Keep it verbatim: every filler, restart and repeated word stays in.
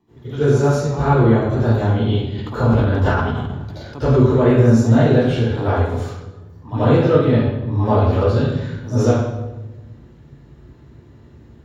które zasypały ją pytaniami i komplementami. To był chyba jeden z najlepszych live'ów. Moje drogie, moi drodzy, za